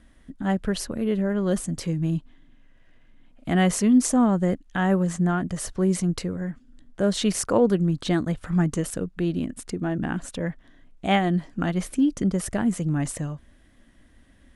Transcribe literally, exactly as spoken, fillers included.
I persuaded her to listen to me, and I soon saw that I was not displeasing to her, though she scolded me gently for my disobedience to my master, and my deceit in disguising myself.